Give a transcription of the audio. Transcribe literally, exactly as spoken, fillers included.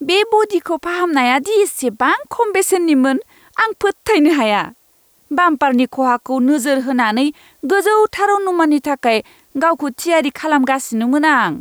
बे ब'डिखौ फाहामनाया दि इसेबां खम बेसेननिमोन, आं फोथायनो हाया! बाम्पारनि खहाखौ नोजोर होनानै गोजौथार अनुमाननि थाखाय गावखौ थियारि खालामगासिनोमोन आं।